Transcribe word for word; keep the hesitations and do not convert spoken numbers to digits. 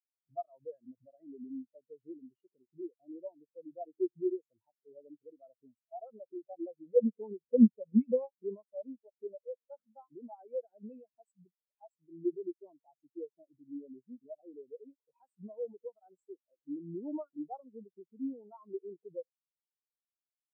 تبرعوا به المتبرعين اللي متجهين بشكل كبير، يعني نظام السوليداريتي كبير يسمى حتى هذا مش غريب على تونس. قررنا في اطار اللجنه هذه تونس تم تبويبها بمصاريف واحتياطات تخضع لمعايير علميه حسب حسب الليفوليسيون تاع السيتياسيون ايبيديميولوجيك الوضعيه الوبائيه وحسب ما هو متوفر على السوق. من اليوم نبرمجوا بالتسريع ونعملوا انكوباسيون